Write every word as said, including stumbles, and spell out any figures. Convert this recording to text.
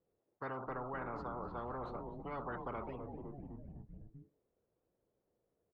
Pero, pero buena, sab- sabrosa. Bueno, pues para ti.